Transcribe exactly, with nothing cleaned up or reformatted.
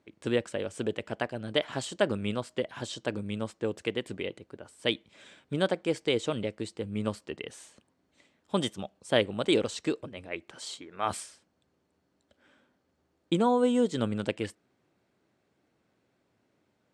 つぶやく際はすべてカタカナでハッシュタグミノステ、ハッシュタグミノステをつけてつぶやいてください。ミノタケステーション略してミノステです。本日も最後までよろしくお願いいたします。井上裕二のミノタケス